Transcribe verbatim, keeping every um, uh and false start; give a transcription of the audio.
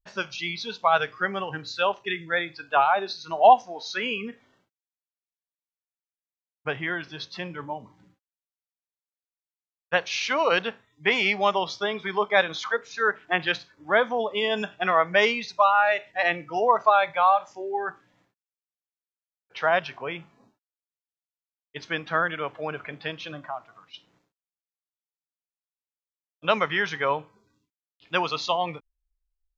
death of Jesus by the criminal himself getting ready to die. This is an awful scene. But here is this tender moment. That should be one of those things we look at in Scripture and just revel in and are amazed by and glorify God for. Tragically, it's been turned into a point of contention and controversy. A number of years ago, there was a song that